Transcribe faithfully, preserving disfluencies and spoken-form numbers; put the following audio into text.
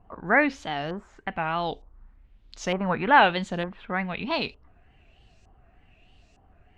Rose says about saving what you love instead of destroying what you hate.